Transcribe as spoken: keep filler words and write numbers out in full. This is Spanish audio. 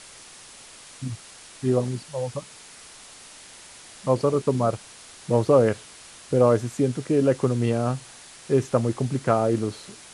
Y vamos, vamos a, vamos a retomar. Vamos a ver. Pero a veces siento que la economía está muy complicada y los